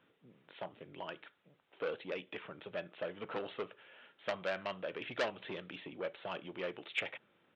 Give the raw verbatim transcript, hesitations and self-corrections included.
something like thirty-eight different events over the course of Sunday and Monday. But if you go on the T M B C website, you'll be able to check